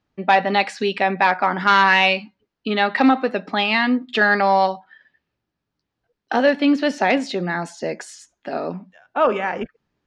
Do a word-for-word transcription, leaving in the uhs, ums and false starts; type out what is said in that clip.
by the next week I'm back on high. You know, come up with a plan, journal, other things besides gymnastics though. Oh yeah. You